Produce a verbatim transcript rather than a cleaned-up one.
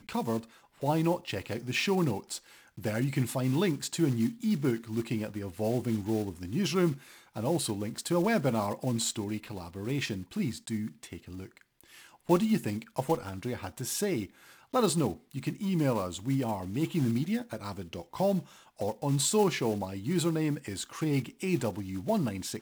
covered, why not check out the show notes? There you can find links to a new ebook looking at the evolving role of the newsroom, and also links to a webinar on story collaboration. Please do take a look. What do you think of what Andrea had to say? Let us know. You can email us. We are makingthemedia at avid dot com, or on social, my username is Craig A W one nine six